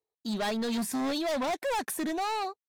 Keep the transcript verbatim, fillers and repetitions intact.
祝いの装いはワクワクするのう。